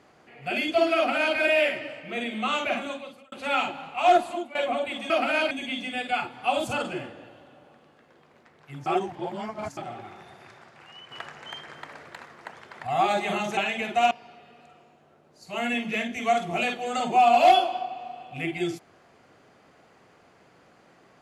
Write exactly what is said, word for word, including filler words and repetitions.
दलितों का भला करे, मेरी माँ बहनों को सुरक्षा और सुख वैभव की जिंदगी जीने का अवसर दे। इन चारों लोगों का सहारा आज यहां से आएंगे तब स्वर्णिम जयंती वर्ष भले पूर्ण हुआ हो, लेकिन